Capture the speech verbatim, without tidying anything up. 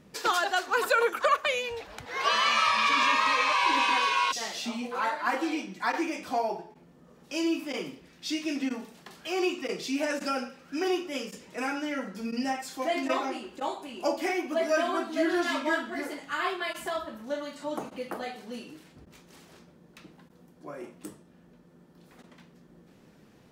Oh, that's why I started crying. She, I, I can get, I can get called anything. She can do anything. She has done many things, and I'm there the next fucking day. Then don't be, don't be. Okay, but like, like no one's literally not one person. You're, I myself have literally told you to get like leave. Like,